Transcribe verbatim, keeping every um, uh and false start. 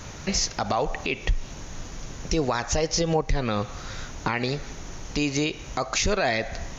About it. ते वाचायचे मोठ्यानं आणि ते जे अक्षर आहेत